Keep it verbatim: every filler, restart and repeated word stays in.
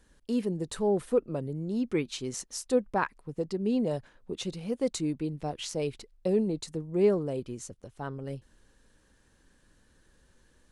Even the tall footman in knee breeches stood back with a demeanour which had hitherto been vouchsafed only to the real ladies of the family.